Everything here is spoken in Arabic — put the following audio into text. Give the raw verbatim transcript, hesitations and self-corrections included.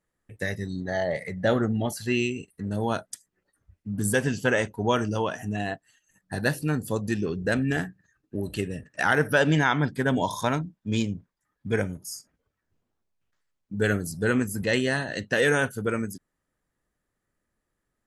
بتاعت ال- الدوري المصري، ان هو بالذات الفرق الكبار اللي هو احنا هدفنا نفضي اللي قدامنا وكده. عارف بقى مين عمل كده مؤخرا؟ مين؟ بيراميدز. بيراميدز بيراميدز جايه. انت ايه رايك في بيراميدز؟